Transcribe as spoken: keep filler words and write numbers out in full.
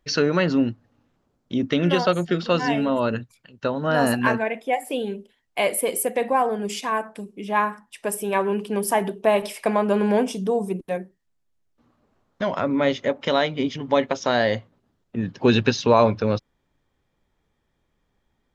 sou eu mais um. E tem um dia só que eu Nossa, fico sozinho uma demais. hora. Então não é, Nossa, né? agora que assim, você pegou aluno chato já? Tipo assim, aluno que não sai do pé, que fica mandando um monte de dúvida? Não, ah, mas é porque lá a gente não pode passar é, coisa pessoal, então